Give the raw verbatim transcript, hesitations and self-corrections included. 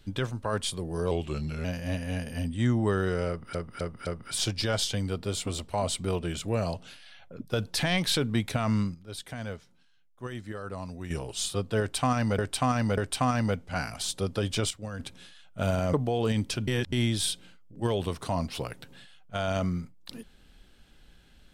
in different parts of the world, and and, and you were uh, uh, uh, suggesting that this was a possibility as well. The tanks had become this kind of graveyard on wheels, that their time, their time, their time had passed, that they just weren't uh, in today's world of conflict. Um,